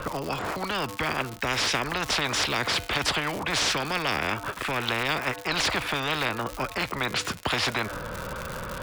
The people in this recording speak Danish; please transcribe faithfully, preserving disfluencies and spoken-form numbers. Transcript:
over hundrede børn, der er samlet til en slags patriotisk sommerlejr for at lære at elske fædrelandet og ikke mindst præsident